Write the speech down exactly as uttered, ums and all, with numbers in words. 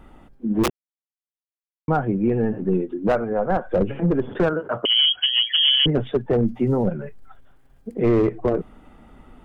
de más y vienen de larga data. Yo ingresé a la año setenta y nueve. Eh,